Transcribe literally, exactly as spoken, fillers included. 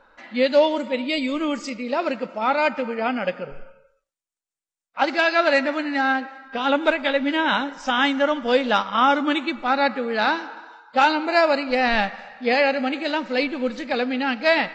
ஏதோ ஒரு பெரிய யூனிவர்சிட்டியில அவருக்கு பாராட்டு விழா நடக்கிறது. அதுக்காக அவர் என்ன பண்ணினா, காலம்பரை கிளம்பினா சாயந்தரம் போயிடலாம். ஆறு மணிக்கு பாராட்டு விழா, காலம்பரை அவர் ஏழரை மணிக்கெல்லாம் பிளைட் பிடிச்சு கிளம்பினாக்க